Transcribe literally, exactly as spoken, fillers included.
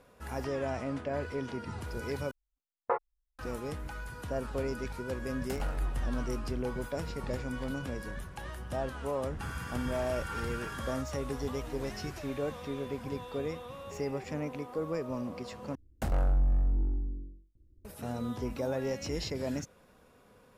আজেরা enter Ltd. তো এভাবে হবে, তারপরেই দেখতে পারবেন যে আমাদের যে লোগোটা সেটা সম্পূর্ণ হয়ে যাবে। তারপর আমরা এর ডান সাইডে যে দেখতে পাচ্ছি থ্রি ডট থ্রি ডটে ক্লিক করে সেভ অপশানে ক্লিক করব এবং কিছুক্ষণ যে গ্যালারি আছে সেখানে